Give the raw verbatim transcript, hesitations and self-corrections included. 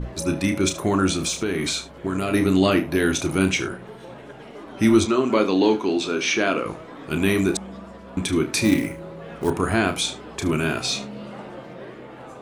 the deepest corners of space where not even light dares to venture. He was known by the locals as Shadow, a name that's to a T, or perhaps to an S.